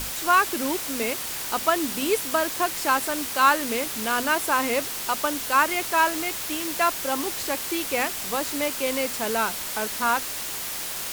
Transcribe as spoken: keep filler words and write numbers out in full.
पेशवाक रूपमे अपन बीस बरखक शासनकालमे नाना साहेब अपन कार्यकालमे तीनटा प्रमुख शक्तिकेँ वशमे कयने छलाह अर्थात्